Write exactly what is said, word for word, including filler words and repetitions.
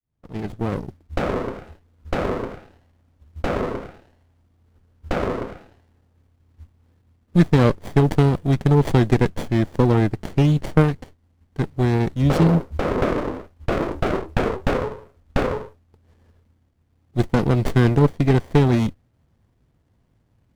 as well. With our filter, we can also get it to follow the key track that we're using. With that one turned off, you get a fairly